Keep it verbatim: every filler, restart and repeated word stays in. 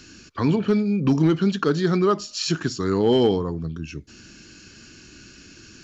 방송 편, 녹음의 편집까지 하느라 지치셨겠어요. 라고 남겨주셨고.